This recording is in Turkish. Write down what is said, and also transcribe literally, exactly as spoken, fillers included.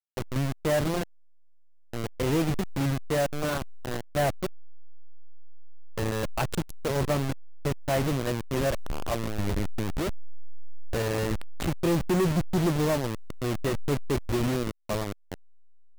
bilgisayarını eve gidip bilgisayarına ne yapıp açıp oradan bir kaydı mı ne bir şeyler almam gerekiyordu. Şifresini bir türlü bulamadım. Tek tek dönüyoruz falan.